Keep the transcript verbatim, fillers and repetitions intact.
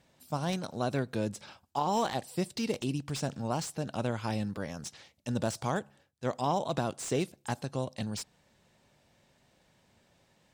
fine leather goods, all at fifty to eighty percent less than other high-end brands. And the best part? They're all about safe, ethical, and responsible.